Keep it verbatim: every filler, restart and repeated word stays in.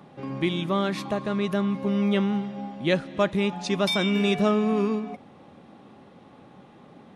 बिल्वाष्टकमिदं पुण्यं यः पठेच्छिव सन्निधौ